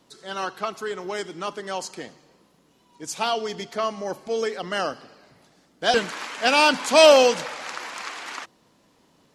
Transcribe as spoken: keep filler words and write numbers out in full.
in our country in a way that nothing else can. It's how we become more fully American. That, and I'm told